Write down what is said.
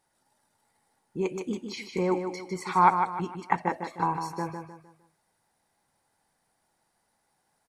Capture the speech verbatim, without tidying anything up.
Yet each felt his heart beat a bit faster.